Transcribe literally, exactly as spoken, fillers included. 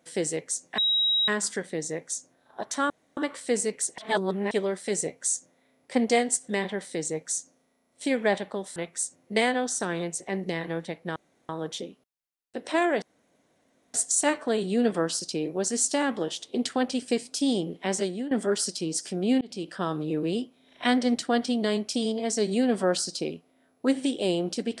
physics, astrophysics, atomic physics, molecular physics, condensed matter physics, theoretical physics, nanoscience, and nanotechnology. The Paris-Saclay University was established in twenty fifteen as a universities community commune and in twenty nineteen as a university, with the aim to become